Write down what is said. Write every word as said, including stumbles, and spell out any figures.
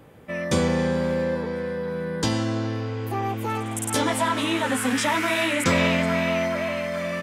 Summertime heat of the sunshine breeze.